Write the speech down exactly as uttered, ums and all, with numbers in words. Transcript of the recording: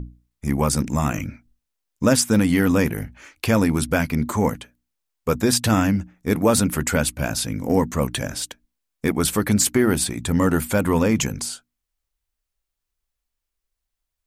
He wasn't lying. Less than a year later, Kelly was back in court. But this time, it wasn't for trespassing or protest. It was for conspiracy to murder federal agents.